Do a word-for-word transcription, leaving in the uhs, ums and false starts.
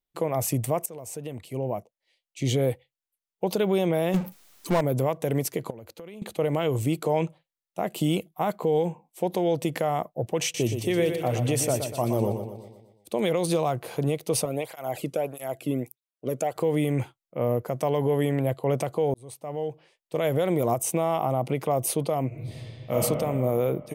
asi dva celé sedem kilowattov. Čiže potrebujeme, tu máme dva termické kolektory, ktoré majú výkon taký ako fotovoltika o počte deväť až desať panelov. V tom je rozdiel, ak niekto sa nechá nachytať nejakým letákovým, katalógovým, nejakou letákovou zostavou, ktorá je veľmi lacná a napríklad sú tam, sú tam